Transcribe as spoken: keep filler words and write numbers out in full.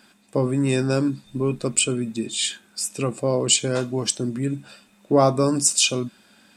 Powinienem był to przewidzieć — strofował się głośno Bill, kładąc strzelbę